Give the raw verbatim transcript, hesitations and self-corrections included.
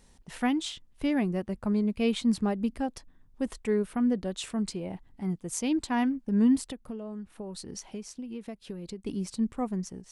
The French, fearing that the communications might be cut, withdrew from the Dutch frontier, and at the same time the Münster-Cologne forces hastily evacuated the eastern provinces.